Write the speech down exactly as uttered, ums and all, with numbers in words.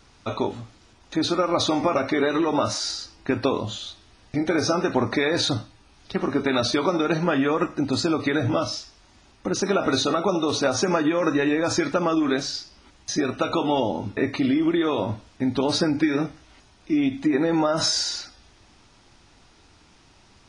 Jacob, tienes una razón para quererlo más que todos. Es interesante, ¿por qué eso? ¿Qué? Porque te nació cuando eres mayor, entonces lo quieres más. Parece que la persona cuando se hace mayor ya llega a cierta madurez, cierta como equilibrio en todo sentido, y tiene más